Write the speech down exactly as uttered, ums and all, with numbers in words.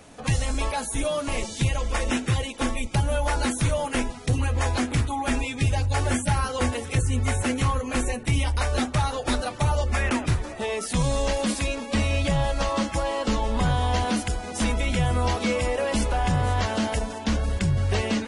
De mis canciones, quiero predicar y conquistar nuevas naciones. Un nuevo capítulo en mi vida ha comenzado. Es que sin ti, Señor, me sentía atrapado, atrapado, pero Jesús, sin ti ya no puedo más. Sin ti ya no quiero estar.